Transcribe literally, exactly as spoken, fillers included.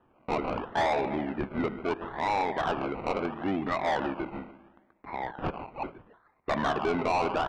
الآلود لفتها و از خرجون آلوده بود پاک ساخت و مردم را